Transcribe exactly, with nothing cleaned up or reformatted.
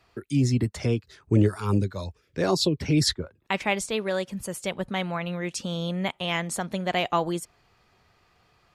They're easy to take when you're on the go. They also taste good. I try to stay really consistent with my morning routine, and something that I always